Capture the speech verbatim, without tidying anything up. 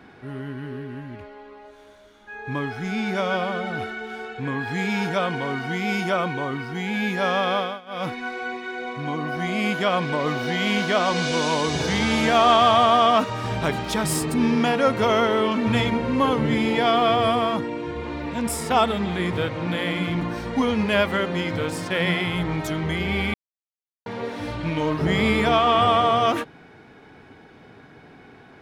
Maria, Maria, Maria, Maria, Maria, Maria, Maria. I've just met a girl named Maria, and suddenly that name will never be the same to me. Maria.